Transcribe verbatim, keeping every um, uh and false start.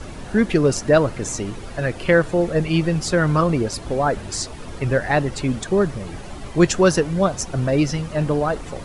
scrupulous delicacy, and a careful and even ceremonious politeness in their attitude toward me, which was at once amazing and delightful.